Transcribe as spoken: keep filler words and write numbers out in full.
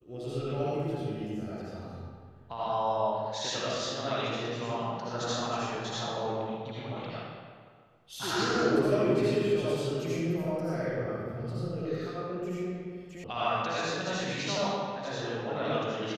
我只是高中就一直在家里。哦，是的，现在有些地方它的上下学差不多一一模一样。是因为我知道有一些学校是军方在管，可能是那个他跟军军啊，但是但是学校，但是我了解的